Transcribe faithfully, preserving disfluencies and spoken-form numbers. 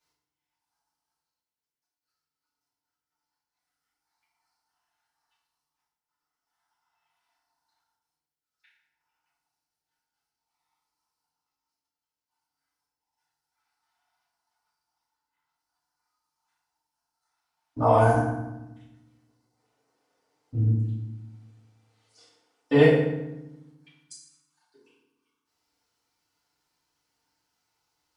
No, eh. Mm. E